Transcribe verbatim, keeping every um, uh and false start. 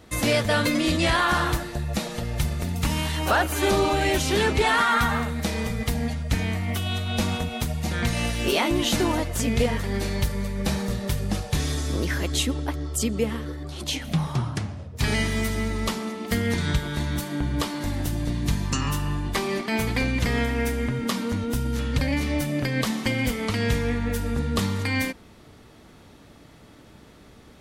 Светом меня поцелуешь, любя. Я не жду от тебя, не хочу от тебя ничего.